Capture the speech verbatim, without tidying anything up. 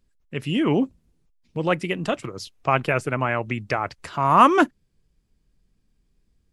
if you would like to get in touch with us, podcast at M I L B dot com.